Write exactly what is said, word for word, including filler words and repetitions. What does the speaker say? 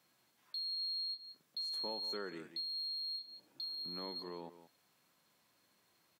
It's twelve thirty. No gruel.